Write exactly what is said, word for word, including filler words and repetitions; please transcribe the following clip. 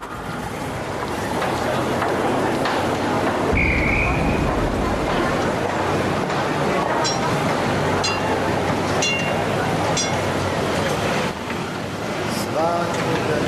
Sva